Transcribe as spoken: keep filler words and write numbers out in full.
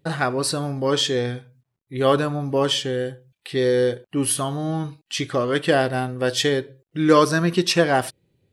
حواسمون باشه، یادمون باشه که دوستامون چی کاره کردن و چه لازمه که چه رفتاری